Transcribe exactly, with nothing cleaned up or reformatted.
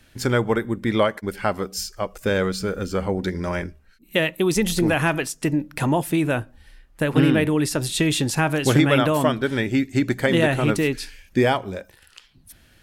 To know what it would be like with Havertz up there as a, as a holding nine. Yeah, it was interesting that Havertz didn't come off either. That when mm. he made all his substitutions, Havertz well, remained on. Well, he went up on. front, didn't he? He he became yeah, the kind he of did. the outlet.